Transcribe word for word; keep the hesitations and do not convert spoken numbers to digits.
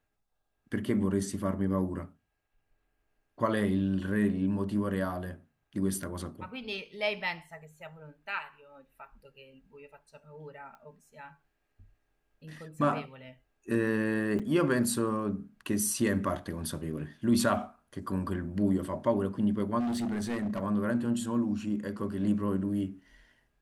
Perché vorresti farmi paura? Qual è il, re- il motivo reale di questa cosa Ma qua? quindi lei pensa che sia volontario il fatto che il buio faccia paura o che sia Ma inconsapevole? eh, io penso che sia in parte consapevole. Lui sa che comunque il buio fa paura, quindi poi quando si presenta, quando veramente non ci sono luci, ecco che lì poi lui